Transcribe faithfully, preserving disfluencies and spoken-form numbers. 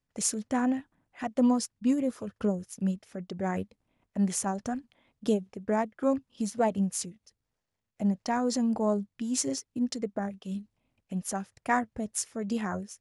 The sultana had the most beautiful clothes made for the bride, and the sultan gave the bridegroom his wedding suit, and a thousand gold pieces into the bargain, and soft carpets for the house,